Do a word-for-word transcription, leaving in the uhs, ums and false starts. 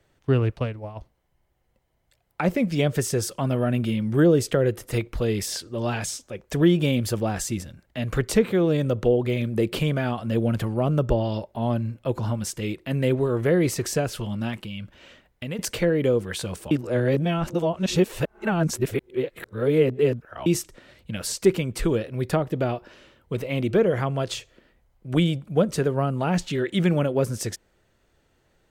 really played well. I think the emphasis on the running game really started to take place the last like three games of last season. And particularly in the bowl game, they came out and they wanted to run the ball on Oklahoma State, and they were very successful in that game. And it's carried over so far. East, you know, sticking to it. And we talked about with Andy Bitter how much we went to the run last year, even when it wasn't successful.